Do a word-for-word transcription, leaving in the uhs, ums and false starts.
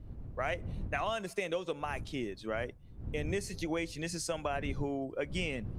right? Now, I understand those are my kids, right? In this situation, this is somebody who, again,